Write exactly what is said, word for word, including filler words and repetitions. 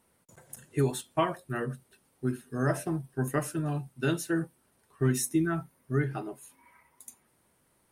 He was partnered with Russian professional dancer Kristina Rihanoff.